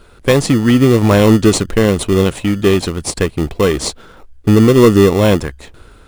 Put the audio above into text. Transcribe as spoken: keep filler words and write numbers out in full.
Fancy reading of my own disappearance within a few days of its taking place, in the middle of the Atlantic.